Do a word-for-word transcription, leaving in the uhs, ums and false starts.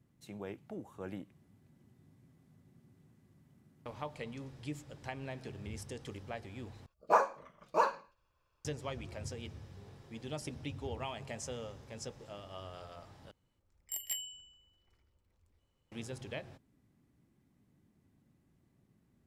行为不合理。 So how can you give a timeline to the minister to reply to you? Reasons why we cancel it. We do not simply go around and cancel cancel uh, uh, reasons to that.